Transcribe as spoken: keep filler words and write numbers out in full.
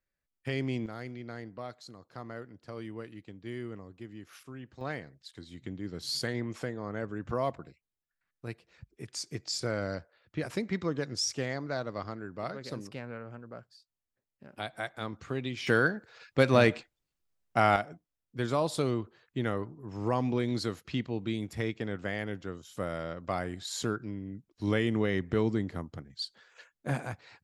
pay me ninety-nine bucks and I'll come out and tell you what you can do, and I'll give you free plans because you can do the same thing on every property. Like it's, it's, uh, I think people are getting scammed out of a hundred bucks. People are getting scammed out of a hundred bucks. Yeah. I, I, I'm pretty sure, but like, uh, there's also, you know, rumblings of people being taken advantage of uh, by certain laneway building companies. Uh,